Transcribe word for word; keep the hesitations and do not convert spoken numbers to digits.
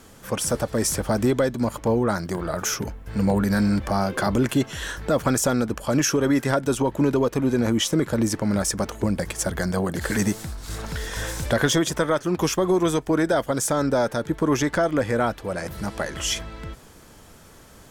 فرصت په استفادې باید مخ په وړاندې ولاړ شو. نوموړي نن په کابل کې د افغانستان د پخواني شوروي اتحاد د ځواکونو د وتلو د نهه ویشتمې کلیزې په مناسبت غونډه کې څرګندونې کړې دي. ټاکل شوی چې تر راتلونکو شپږو ورځو پورې د افغانستان د ټاپي پروژې کار له هرات ولایت نه پیل شي.